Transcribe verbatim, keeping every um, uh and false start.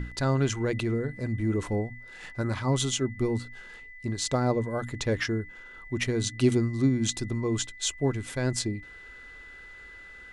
town is regular and beautiful, and the houses are built in a style of architecture which has given Luz to the most sportive fancy.